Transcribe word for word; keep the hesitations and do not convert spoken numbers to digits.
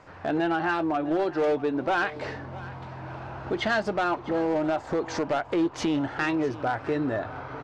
And then I have my wardrobe in the back, which has about oh, enough hooks for about eighteen hangers back in there.